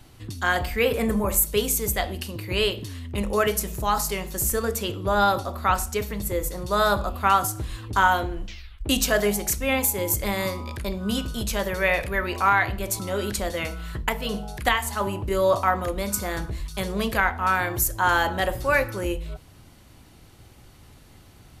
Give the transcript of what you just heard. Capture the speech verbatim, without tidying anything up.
uh, create and the more spaces that we can create in order to foster and facilitate love across differences and love across um, each other's experiences and, and meet each other where, where we are and get to know each other. I think that's how we build our momentum and link our arms uh, metaphorically